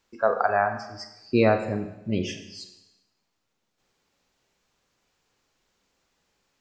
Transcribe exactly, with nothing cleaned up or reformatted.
political alliances he attended nations.